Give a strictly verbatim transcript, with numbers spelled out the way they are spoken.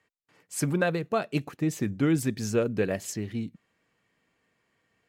Si vous n'avez pas écouté ces deux épisodes de la série